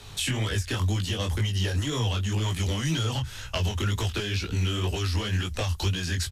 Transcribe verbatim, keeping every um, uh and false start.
Selon Escargot, d'hier après-midi à Niort a duré environ une heure avant que le cortège ne rejoigne le parc des Expos.